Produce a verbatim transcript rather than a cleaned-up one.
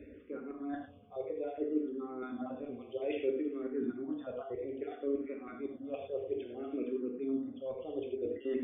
इसके अंदर मैं आगे जाके भी गुंजाइश होती है, मैं आगे जरूर चाहता हूँ, लेकिन क्या करूँ कि आगे पूरा के जवान मौजूद होते हैं, उनकी चौकियाँ मौजूद होती हैं।